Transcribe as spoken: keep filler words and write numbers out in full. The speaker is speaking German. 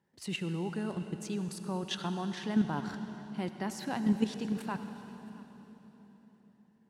Psychologe und Beziehungscoach Ramon Schlembach hält das für einen wichtigen Fakt.